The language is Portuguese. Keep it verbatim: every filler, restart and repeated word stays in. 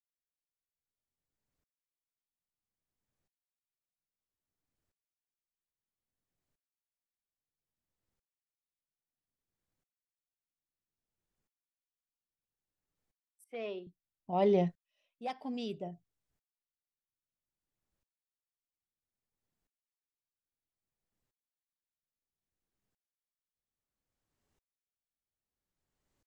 Sei. Olha. E a comida?